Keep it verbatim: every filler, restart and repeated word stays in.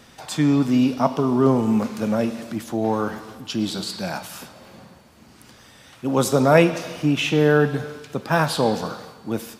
to the upper room the night before Jesus' death. It was the night he shared the Passover with